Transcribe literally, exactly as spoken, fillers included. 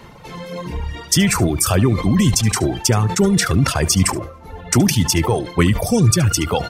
基础采用独立基础加装承台基础，主体结构为框架结构。